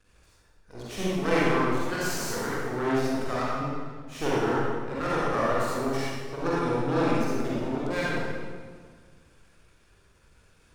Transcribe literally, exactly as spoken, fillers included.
As a cheap labor was necessary for raising cotton, sugar, and other products on which the living of millions of people depended.